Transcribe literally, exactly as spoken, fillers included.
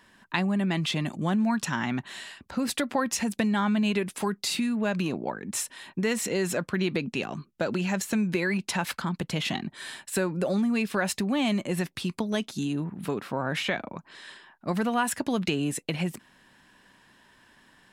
I want to mention one more time, Post Reports has been nominated for two Webby Awards. This is a pretty big deal, but we have some very tough competition. So the only way for us to win is if people like you vote for our show. Over the last couple of days, it has